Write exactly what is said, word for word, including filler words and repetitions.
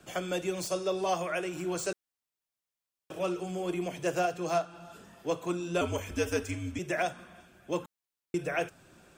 محمد صلى الله عليه وسلم: شر الأمور محدثاتها وكل محدثة بدعة وكل بدعة